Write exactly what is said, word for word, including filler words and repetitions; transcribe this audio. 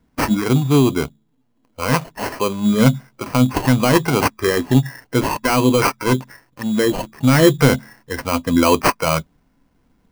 führen würde. Rechts von mir befand sich ein weiteres Pärchen, das darüber stritt, in welche Kneipe es nach dem Lautstark